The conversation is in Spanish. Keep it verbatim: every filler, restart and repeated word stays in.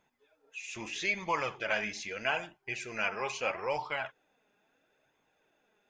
Su símbolo tradicional es una rosa roja.